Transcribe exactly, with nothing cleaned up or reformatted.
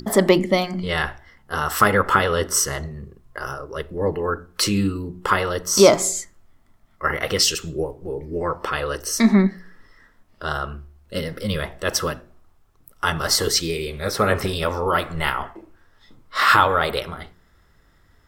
That's a big thing. Yeah. Uh, fighter pilots and uh, like World War Two pilots. Yes. Or I guess just war, war, war pilots. Mm-hmm. Um. Anyway, that's what I'm associating. That's what I'm thinking of right now. How right am I?